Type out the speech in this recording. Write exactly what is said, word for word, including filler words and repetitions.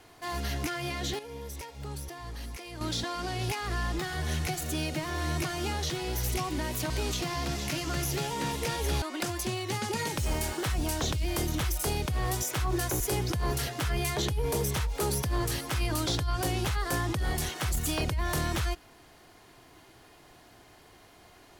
Моя жизнь так пуста, ты ушел, и я одна. Без тебя моя жизнь словно тёк печаль. Ты мой свет, надеюсь, люблю тебя навек. Моя жизнь без тебя словно сцепла. Моя жизнь так пуста, ты ушел, и я одна. Без тебя моя...